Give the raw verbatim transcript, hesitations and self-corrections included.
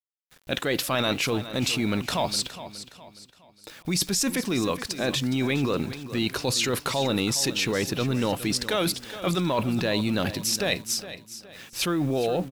at great financial and human cost. We specifically looked at New England, the cluster of colonies situated on the northeast coast of the modern-day United States. Through war,